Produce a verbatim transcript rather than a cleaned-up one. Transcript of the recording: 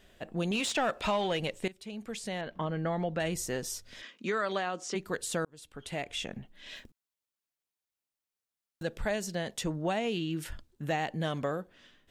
When you start polling at fifteen percent on a normal basis, you're allowed Secret Service protection. The president to waive that number